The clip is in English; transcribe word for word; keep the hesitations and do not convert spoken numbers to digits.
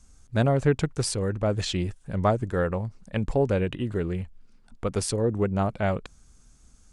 Then Arthur took the sword by the sheath and by the girdle, and pulled at it eagerly, but the sword would not out.